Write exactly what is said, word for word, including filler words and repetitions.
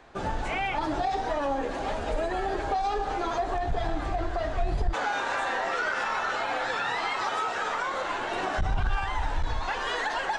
And therefore, we will respond in our efforts and importation.